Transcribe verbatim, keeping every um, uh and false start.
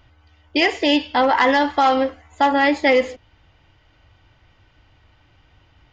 This suit of annual foam circulation is